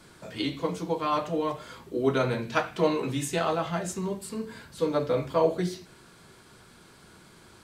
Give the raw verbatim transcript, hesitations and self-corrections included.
A P-Konfigurator oder einen Takton und wie sie alle heißen nutzen, sondern dann brauche ich